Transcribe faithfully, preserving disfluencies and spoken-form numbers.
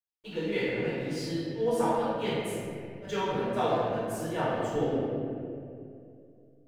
一个月可能会遗失多少的电子，那就有可能造成你的资料的错误。